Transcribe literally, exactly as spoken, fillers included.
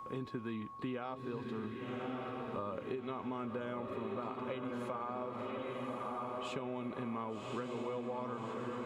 into the D I filter, uh, it knocked mine down from about eighty-five showing in my regular well water